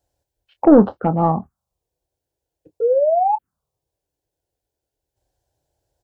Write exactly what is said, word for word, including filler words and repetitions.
飛行機かな。